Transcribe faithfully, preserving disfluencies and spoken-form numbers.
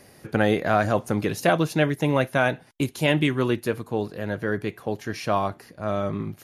and I uh, help them get established and everything like that. It can be really difficult and a very big culture shock um,